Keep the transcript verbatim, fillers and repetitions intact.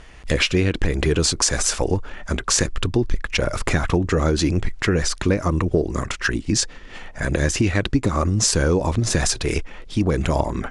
Ashley had painted a successful and acceptable picture of cattle drowsing picturesquely under walnut trees, and as he had begun, so of necessity he went on.